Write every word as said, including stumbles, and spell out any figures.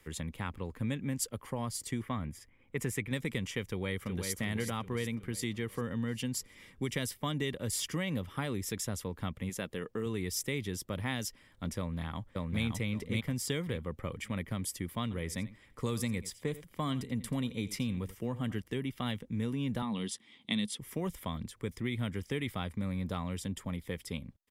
in capital commitments across two funds. It's a significant shift away from away the standard from operating procedure for Emergence, which has funded a string of highly successful companies at their earliest stages, but has, until now, maintained a conservative approach when it comes to fundraising, closing its fifth fund in twenty eighteen with four hundred thirty-five million dollars and its fourth fund with three hundred thirty-five million dollars in twenty fifteen.